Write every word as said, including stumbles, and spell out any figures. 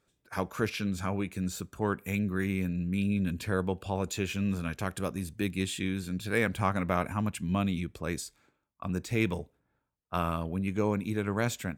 how Christians, how we can support angry and mean and terrible politicians. And I talked about these big issues. And today I'm talking about how much money you place on the table uh, when you go and eat at a restaurant.